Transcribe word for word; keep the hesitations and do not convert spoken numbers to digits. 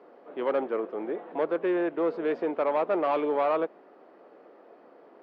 ఇవ్వడం జరుగుతుంది. మొదటి డోసు వేసిన తర్వాత నాలుగు వారాల